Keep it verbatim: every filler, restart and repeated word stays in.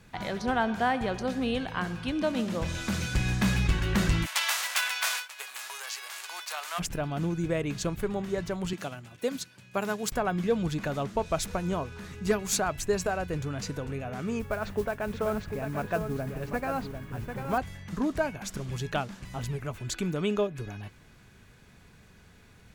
Els noranta i els dos mil amb Quim Domingo. Benvingudes i benvinguts al nostre menú d'Ibèrics, on fem un viatge musical en el temps per degustar la millor música del pop espanyol. Ja ho saps, des d'ara tens una cita obligada a mi per escoltar cançons que han marcat durant tres dècades en format Ruta Gastromusical. Als micròfons Quim Domingo durant